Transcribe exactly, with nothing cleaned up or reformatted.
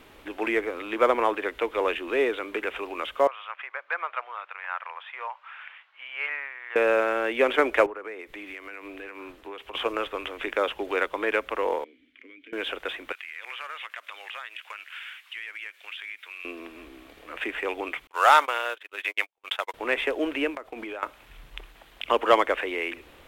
volia, li va demanar al director que l'ajudés amb ell a fer algunes coses, en fi, vam entrar en una determinada relació i ell eh, i jo ens vam caure bé, diríem, érem, érem dues persones, doncs, en fi, cadascú era com era, però vam tenir una certa simpatia. I aleshores, al cap de molts anys, quan jo ja havia aconseguit un, en fi, fer alguns programes i la gent ja em començava a conèixer, un dia em va convidar al programa que feia ell.